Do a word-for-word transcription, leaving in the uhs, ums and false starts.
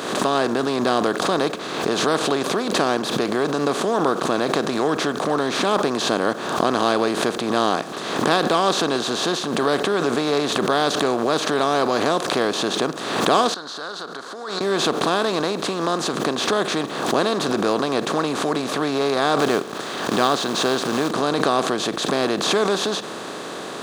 five million dollars clinic is roughly three times bigger than the former clinic at the Orchard Corner Shopping Center on Highway fifty-nine. Pat Dawson is Assistant Director of the V A's Nebraska Western Iowa Healthcare System. Dawson says up to four years of planning and eighteen months of construction went into the building at twenty forty-three A Avenue. Dawson says the new clinic offers expanded services,